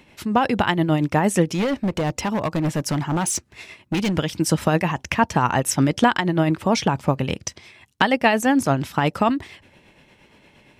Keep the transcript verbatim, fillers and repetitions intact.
Offenbar über einen neuen Geiseldeal mit der Terrororganisation Hamas. Medienberichten zufolge hat Katar als Vermittler einen neuen Vorschlag vorgelegt. Alle Geiseln sollen freikommen,